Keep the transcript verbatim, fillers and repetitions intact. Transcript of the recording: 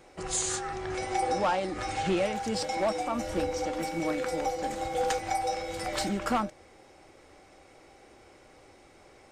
While here it is what one thinks that is more important. So you can't